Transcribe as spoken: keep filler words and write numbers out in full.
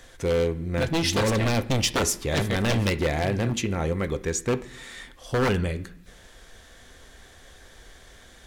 mert nincs, tesztje. Mert nincs tesztje, mert, mert nem megy el, nem csinálja meg a tesztet, hal meg.